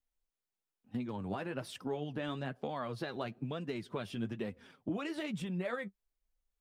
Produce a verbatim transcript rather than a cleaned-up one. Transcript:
Hang on. Why did I scroll down that far? I was at like Monday's question of the day. What is a generic